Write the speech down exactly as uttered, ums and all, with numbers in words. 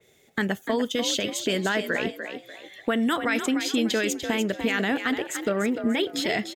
and the Folger Shakespeare Library. When not writing, she enjoys playing the piano and exploring nature.